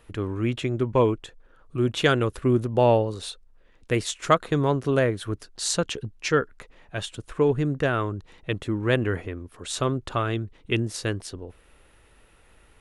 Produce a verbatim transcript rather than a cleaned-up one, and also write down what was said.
To reaching the boat, Luciano threw the balls. They struck him on the legs with such a jerk as to throw him down and to render him for some time insensible.